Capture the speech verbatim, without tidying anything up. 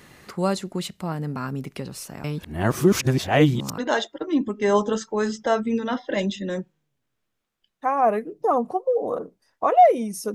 도와주고 싶어하는 마음이 느껴졌어요. Verdade pra mim, porque outras coisas tá vindo na frente, né? Cara, então, como... Olha isso.